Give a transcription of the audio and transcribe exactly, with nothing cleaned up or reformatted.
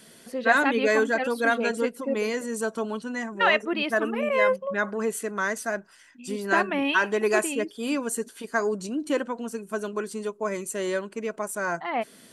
Você já Não, sabia amiga, eu como que já era o tô grávida sujeito, de você oito descreveu. meses, eu tô muito Não, é nervosa, por não isso quero me, mesmo, me aborrecer mais, sabe? De, na a justamente por delegacia isso. aqui, você fica o dia inteiro pra conseguir fazer um boletim de ocorrência aí, eu não queria passar É.